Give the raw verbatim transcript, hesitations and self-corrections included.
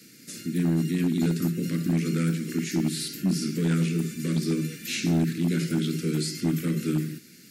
Wiem, wiem, ile tam chłopak może dać. Wrócił z, z wojaży w bardzo silnych ligach, także to jest naprawdę